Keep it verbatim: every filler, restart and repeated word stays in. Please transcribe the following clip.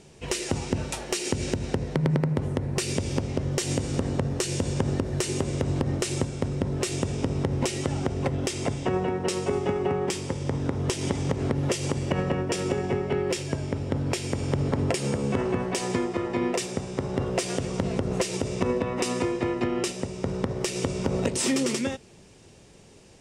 Too many